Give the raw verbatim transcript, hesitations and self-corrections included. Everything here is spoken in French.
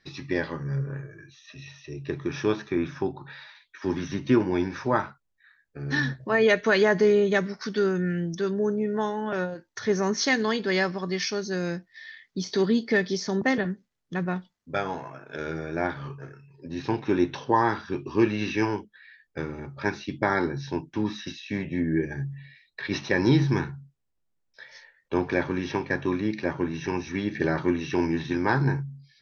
C'est super. euh, c'est c'est quelque chose qu'il faut, il faut visiter au moins une fois. Euh, Ouais, il y a, pas- il y a des, il y a beaucoup de, de monuments euh, très anciens, non? Il doit y avoir des choses euh, historiques euh, qui sont belles là-bas. ben, euh, la- euh, disons que les trois re- religions euh, principales sont tous issues du euh, christianisme, donc la religion catholique, la religion juive et la religion musulmane.